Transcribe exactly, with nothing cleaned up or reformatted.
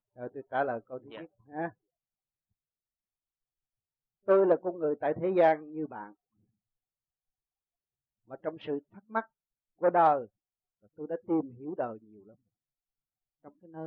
Rồi tôi trả lời câu thứ nhất ha. Tôi là con người tại thế gian như bạn, mà trong sự thắc mắc của đời tôi đã tìm hiểu đời nhiều lắm. Trong cái nơi